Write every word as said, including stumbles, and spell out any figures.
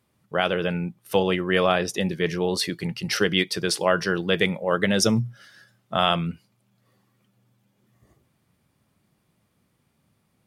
rather than fully realized individuals who can contribute to this larger living organism. Um,